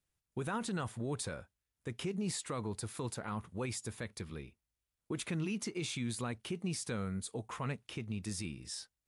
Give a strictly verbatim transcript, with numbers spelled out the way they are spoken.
Without enough water, the kidneys struggle to filter out waste effectively, which can lead to issues like kidney stones or chronic kidney disease.